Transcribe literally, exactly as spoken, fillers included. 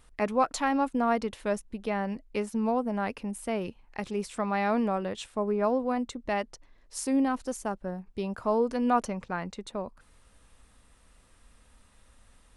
At what time of night it first began is more than I can say, at least from my own knowledge, for we all went to bed soon after supper, being cold and not inclined to talk.